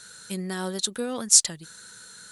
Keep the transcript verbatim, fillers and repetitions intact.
And now let's go and study.